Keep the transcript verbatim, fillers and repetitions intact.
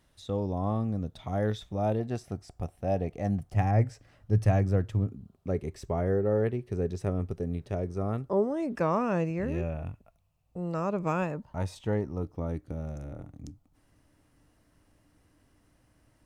so long and the tires flat. It just looks pathetic. And the tags, the tags are too, like expired already because I just haven't put the new tags on. Oh my god, you're yeah, not a vibe. I straight look like uh